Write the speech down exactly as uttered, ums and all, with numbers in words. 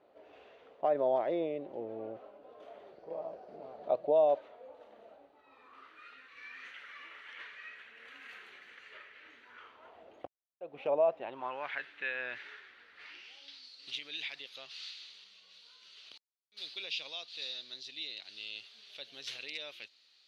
هاي مواعين وأكواب. وشغلات يعني مع الواحد يجيب للحديقة، من كلها شغلات منزلية يعني، فت مزهرية، فت